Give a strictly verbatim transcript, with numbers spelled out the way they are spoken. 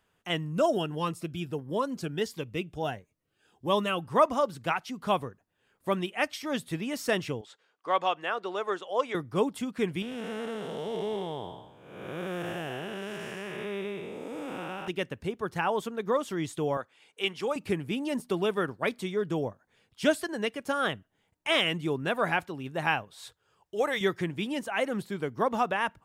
And no one wants to be the one to miss the big play. Well, now Grubhub's got you covered. From the extras to the essentials, Grubhub now delivers all your go-to convenience to get the paper towels from the grocery store. Enjoy convenience delivered right to your door, just in the nick of time, and you'll never have to leave the house. Order your convenience items through the Grubhub app